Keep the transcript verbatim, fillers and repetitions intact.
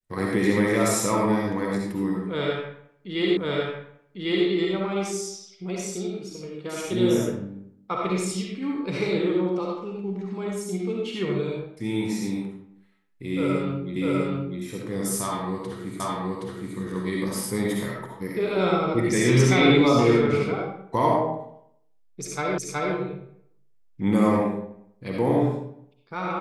É um R P G mais de ação, né? Não é de turno. É, e ele, é, e ele, e ele é mais, mais simples também, porque eu acho que ele Sim, é, sim. a princípio, ele é voltado para um público mais infantil, né? Sim, sim. E, Aham. e deixa eu pensar um outro aqui, um outro aqui que eu joguei bastante, cara. Ah, E daí eu joguei em Skyrim, você já chegou a emulador. jogar? Qual? Sky, Skyrim? Não. É bom?